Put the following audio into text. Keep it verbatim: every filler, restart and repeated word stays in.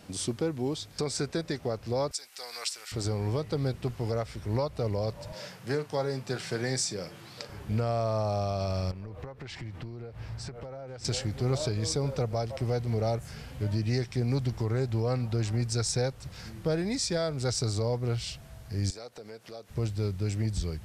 do Superbus. São setenta e quatro lotes, então nós temos que fazer um levantamento topográfico lote a lote, ver qual é a interferência na, na própria escritura, separar essa escritura, ou seja, isso é um trabalho que vai demorar, eu diria que no decorrer do ano dois mil e dezassete, para iniciarmos essas obras exatamente lá depois de dois mil e dezoito.